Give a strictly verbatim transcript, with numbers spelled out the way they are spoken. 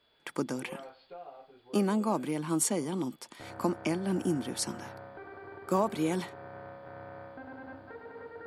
på dörren. Innan Gabriel hann säga något kom Ellen inrusande. Gabriel!